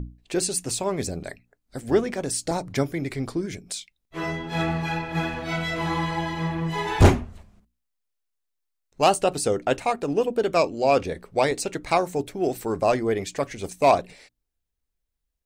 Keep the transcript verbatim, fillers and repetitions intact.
just as the song is ending. I've really got to stop jumping to conclusions. Last episode, I talked a little bit about logic, why it's such a powerful tool for evaluating structures of thought.